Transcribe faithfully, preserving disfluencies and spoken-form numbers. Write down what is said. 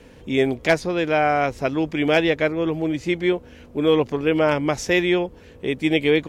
Y en caso de la salud primaria a cargo de los municipios, uno de los problemas más serios eh, tiene que ver con